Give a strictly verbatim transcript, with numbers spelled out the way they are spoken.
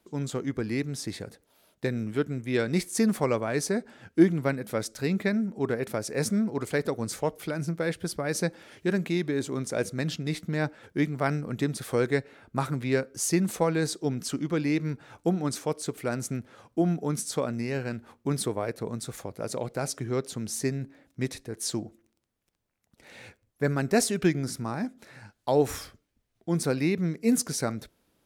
unser Überleben sichert. Denn würden wir nicht sinnvollerweise irgendwann etwas trinken oder etwas essen oder vielleicht auch uns fortpflanzen beispielsweise, ja, dann gäbe es uns als Menschen nicht mehr irgendwann und demzufolge machen wir Sinnvolles, um zu überleben, um uns fortzupflanzen, um uns zu ernähren und so weiter und so fort. Also auch das gehört zum Sinn mit dazu. Wenn man das übrigens mal auf unser Leben insgesamt